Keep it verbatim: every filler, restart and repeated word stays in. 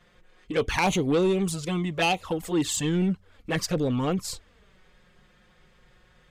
You know, Patrick Williams is going to be back hopefully soon, next couple of months.